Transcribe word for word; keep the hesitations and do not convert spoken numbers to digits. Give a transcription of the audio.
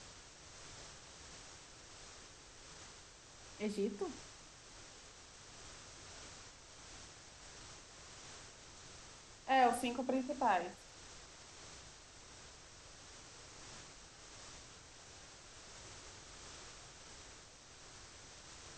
Egito? É, os cinco principais.